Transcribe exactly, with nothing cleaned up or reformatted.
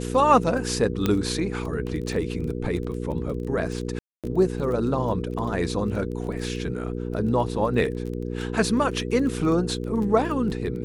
"Father," said Lucy, hurriedly taking the paper from her breast, with her alarmed eyes on her questioner and not on it, "has much influence around him.